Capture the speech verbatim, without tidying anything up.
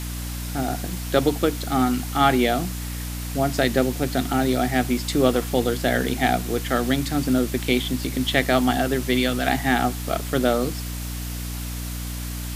uh, double-clicked on audio. Once I double-clicked on audio, I have these two other folders I already have, which are ringtones and notifications. You can check out my other video that I have uh, for those.